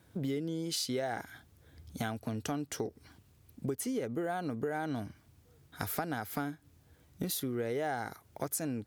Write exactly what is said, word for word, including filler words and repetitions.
Bieni hyia yankontonto boti ye bra no bra no afa na afa nsuraye a oten